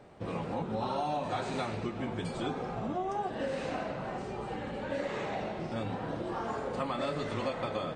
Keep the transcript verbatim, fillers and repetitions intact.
그런 거. 와. 가시랑 돌핀 벤츠. 그냥 잠 안 와서 들어갔다가